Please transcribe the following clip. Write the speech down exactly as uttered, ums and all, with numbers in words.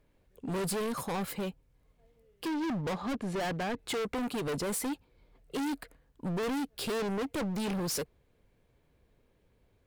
مجھے خوف ہے کہ یہ بہت زیادہ چوٹوں کی وجہ سے ایک برے کھیل میں تبدیل ہو سکتا ہے۔